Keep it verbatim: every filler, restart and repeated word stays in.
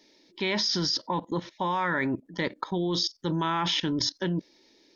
Gases of the firing that caused the Martians' invasion.